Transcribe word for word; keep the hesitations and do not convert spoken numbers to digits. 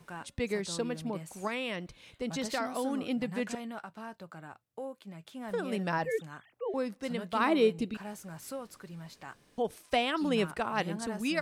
Much bigger, so much more grand than just our own individual family matters. We've been invited to be a whole family of God, and so we are